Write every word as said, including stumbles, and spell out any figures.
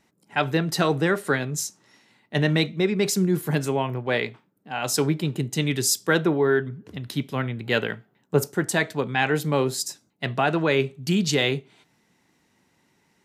have them tell their friends, and then make maybe make some new friends along the way uh, so we can continue to spread the word and keep learning together. Let's protect what matters most. And by the way, D J,